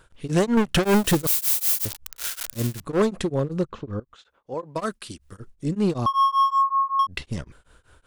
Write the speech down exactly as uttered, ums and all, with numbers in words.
He then returned to the hall, and going to one of the clerks or barkeeper in the office, him.